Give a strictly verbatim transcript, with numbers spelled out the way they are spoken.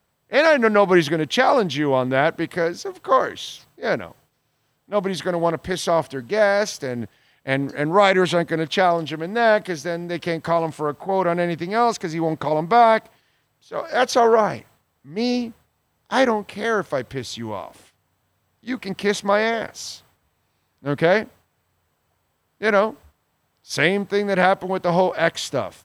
And I know nobody's going to challenge you on that because, of course, you know, nobody's going to want to piss off their guest, and and and writers aren't going to challenge him in that because then they can't call him for a quote on anything else because he won't call him back. So that's all right. Me, I don't care if I piss you off. You can kiss my ass. Okay? You know, same thing that happened with the whole X stuff.